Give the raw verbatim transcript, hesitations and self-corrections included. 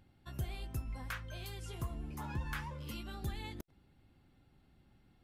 I think about is you.